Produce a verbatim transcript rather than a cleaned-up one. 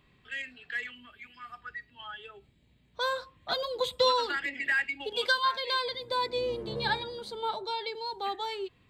Akin, kayong, yung mga kapatid mo ayaw. Ha? Anong gusto? Sa akin si daddy mo. Hindi ka nga kilala ni daddy. Hindi niya alam sa mga ugali mo, babay.